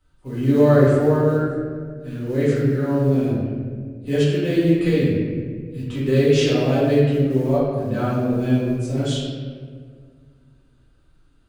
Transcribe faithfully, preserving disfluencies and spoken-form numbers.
For you are a foreigner and away from your own land. Yesterday you came, and today shall I make you go up and down the land with us?